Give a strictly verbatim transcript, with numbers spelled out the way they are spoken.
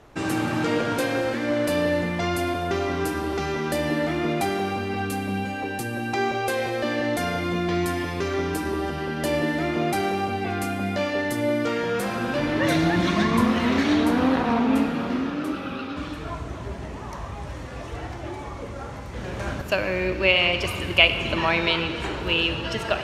So we're just at the gates at the moment. We've just got